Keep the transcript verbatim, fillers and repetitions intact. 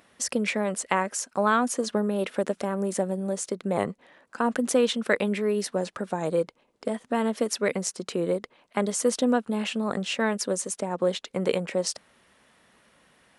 Risk Insurance Acts, allowances were made for the families of enlisted men, compensation for injuries was provided, death benefits were instituted, and a system of national insurance was established in the interest